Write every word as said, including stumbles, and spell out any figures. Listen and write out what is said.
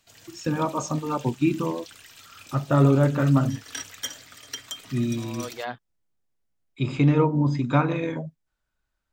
se me va pasando de a poquito hasta lograr calmarme. Y, Oh, ya. y géneros musicales,